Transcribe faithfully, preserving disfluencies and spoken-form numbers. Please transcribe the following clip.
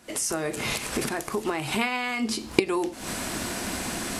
So if I put my hand, it'll